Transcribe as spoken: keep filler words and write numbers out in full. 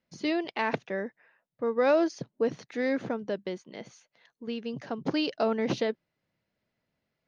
Soon after, Burroughs withdrew from the business, leaving complete ownership